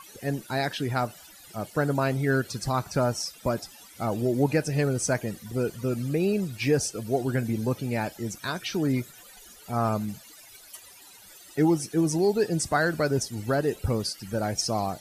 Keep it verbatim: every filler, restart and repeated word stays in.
and I actually have a friend of mine here to talk to us, but uh, we'll, we'll get to him in a second. The, the main gist of what we're going to be looking at is actually, um, it was, it was a little bit inspired by this Reddit post that I saw,